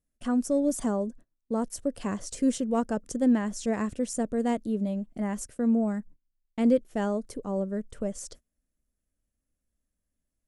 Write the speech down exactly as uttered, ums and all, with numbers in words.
Council was held, lots were cast who should walk up to the master after supper that evening and ask for more, and it fell to Oliver Twist.